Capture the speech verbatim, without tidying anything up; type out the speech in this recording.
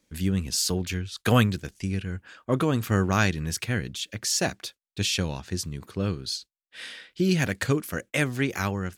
viewing his soldiers, going to the theater, or going for a ride in his carriage, except to show off his new clothes. He had a coat for every hour of